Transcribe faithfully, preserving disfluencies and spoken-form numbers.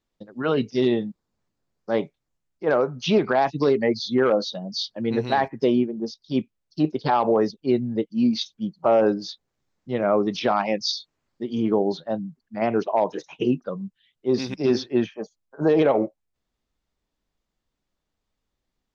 and it really didn't, like, you know, geographically it makes zero sense. I mean, the hmm fact that they even just keep keep the Cowboys in the East because, you know, the Giants, the Eagles, and Commanders all just hate them is hmm is is just, you know,